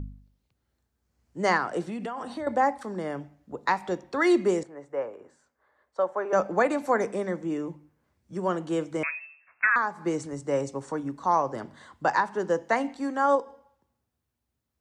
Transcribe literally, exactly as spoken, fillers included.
Now, if you don't hear back from them after three business days, so for your waiting for the interview, you want to give them five business days before you call them. But after the thank you note,